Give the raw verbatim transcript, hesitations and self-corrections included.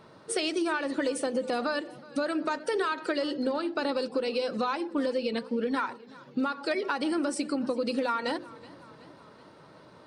செய்தியாளர்களை சந்தித்த அவர் வரும் பத்து நாட்களில் நோய் பரவல் குறைய வாய்ப்புள்ளது என கூறினார். மக்கள் அதிகம் வசிக்கும் பகுதிகளான